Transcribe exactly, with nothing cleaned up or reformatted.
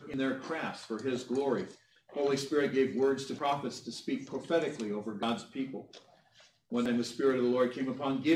in their crafts for his glory. Holy Spirit gave words to prophets to speak prophetically over God's people. One time the Spirit of the Lord came upon Gideon.